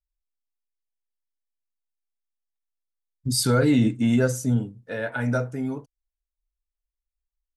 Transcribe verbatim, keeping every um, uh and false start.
Isso aí. E assim, é, ainda tem